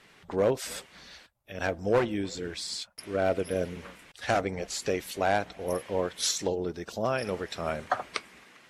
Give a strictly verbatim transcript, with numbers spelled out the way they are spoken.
growth and have more users rather than having it stay flat or, or slowly decline over time.